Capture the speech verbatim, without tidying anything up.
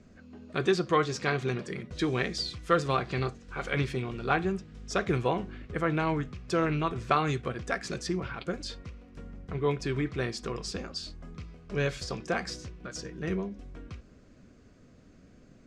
Now this approach is kind of limiting in two ways. First of all, I cannot have anything on the legend. Second of all, if I now return not a value but a text, let's see what happens. I'm going to replace total sales with some text, let's say label.